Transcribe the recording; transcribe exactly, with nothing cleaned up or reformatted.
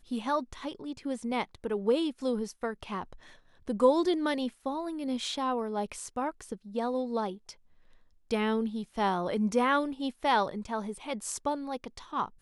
He held tightly to his net, but away flew his fur cap, the golden money falling in a shower like sparks of yellow light. Down he fell, and down he fell, until his head spun like a top,